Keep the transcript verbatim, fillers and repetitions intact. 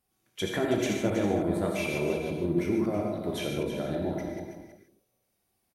Czekanie przyprawiało go zawsze o lekki ból brzucha i potrzebę oddania moczu.